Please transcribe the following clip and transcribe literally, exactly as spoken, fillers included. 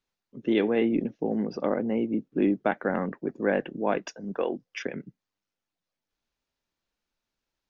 The away uniforms are a navy blue background with red, white and gold trim.